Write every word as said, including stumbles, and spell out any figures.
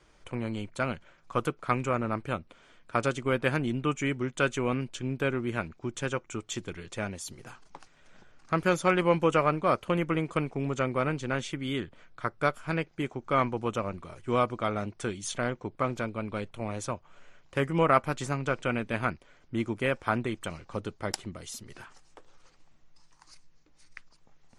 대통령의 입장을 거듭 강조하는 한편 가자지구에 대한 인도주의 물자 지원 증대를 위한 구체적 조치들을 제안했습니다. 한편 설리번 보좌관과 토니 블링컨 국무장관은 지난 십이일 각각 하넥비 국가안보보좌관과 요아브 갈란트 이스라엘 국방장관과의 통화에서 대규모 라파 지상작전에 대한 미국의 반대 입장을 거듭 밝힌 바 있습니다.